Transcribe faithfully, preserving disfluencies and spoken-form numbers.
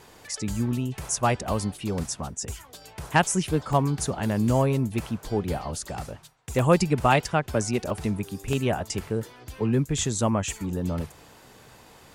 Juli zweitausendvierundzwanzig. Herzlich willkommen zu einer neuen Wikipedia-Ausgabe. Der heutige Beitrag basiert auf dem Wikipedia-Artikel Olympische Sommerspiele neunzehnhundertachtzig.